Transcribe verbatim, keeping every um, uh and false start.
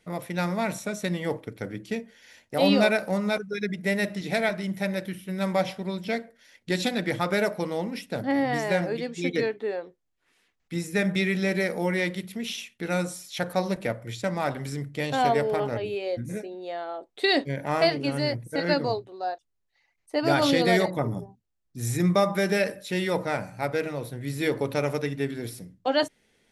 Ama filan varsa senin yoktur tabii ki. Ya E onlara yok. onları böyle bir denetleyici herhalde internet üstünden başvurulacak. Geçen de bir habere konu olmuş da He, bizden öyle bir şey birileri gördüm. bizden birileri oraya gitmiş biraz çakallık yapmışlar. Malum bizim gençler Allah yaparlar iyi etsin bunları. ya. Tüh. E, amin Herkese amin. Öyle sebep oldu. oldular. Sebep Ya şeyde oluyorlar yok herkese. ama. Zimbabwe'de şey yok ha. Haberin olsun. Vize yok. O tarafa da gidebilirsin. Orası